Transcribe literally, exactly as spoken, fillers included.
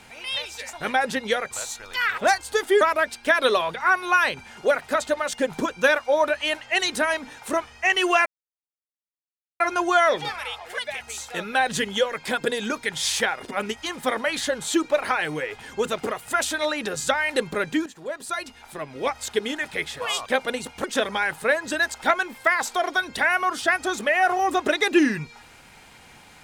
Imagine your really cool. That's the product catalog online, where customers can put their order in anytime from anywhere in the world. Imagine your company looking sharp on the information superhighway with a professionally designed and produced website from Watts Communications. Wait. Company's picture, my friends, and it's coming faster than Tam O'Shanter's Mayor or the Brigadoon.